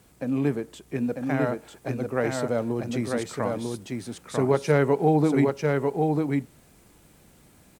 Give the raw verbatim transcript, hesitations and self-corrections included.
and live it in the power and, and the, the grace of our Lord Jesus Christ. Lord Jesus Christ. So watch over all that so we watch over all that we